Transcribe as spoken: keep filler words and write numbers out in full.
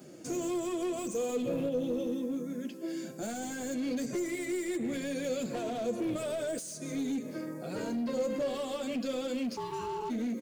to the Lord, and he will have mercy and abundant